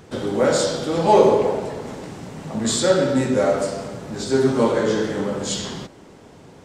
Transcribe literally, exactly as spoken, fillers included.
to the West, to the whole of the world. And we certainly need that in this difficult age of human history.